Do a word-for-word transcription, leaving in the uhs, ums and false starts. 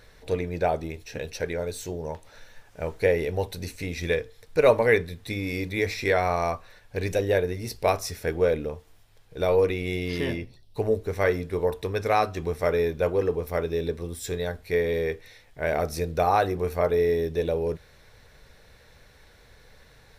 molto limitati, cioè non ci arriva nessuno, eh, ok? È molto difficile, però magari ti, ti riesci a ritagliare degli spazi e fai quello. Sì. Lavori comunque, fai i tuoi cortometraggi, puoi fare da quello, puoi fare delle produzioni anche eh, aziendali, puoi fare dei lavori